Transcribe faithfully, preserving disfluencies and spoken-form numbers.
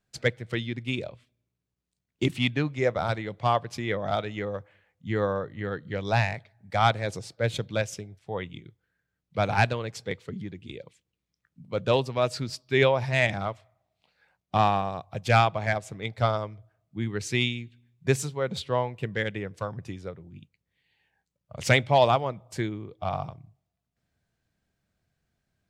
expecting for you to give. If you do give out of your poverty or out of your, your, your, your lack, God has a special blessing for you. But I don't expect for you to give. But those of us who still have uh, a job or have some income we receive, this is where the strong can bear the infirmities of the weak. Uh, Saint Paul, I want to um,